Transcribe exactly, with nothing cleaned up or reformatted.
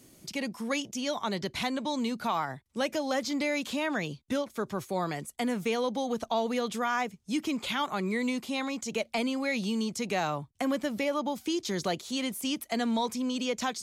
to get a great deal on a dependable new car. Like a legendary Camry, built for performance and available with all-wheel drive, you can count on your new Camry to get anywhere you need to go. And with available features like heated seats and a multimedia touch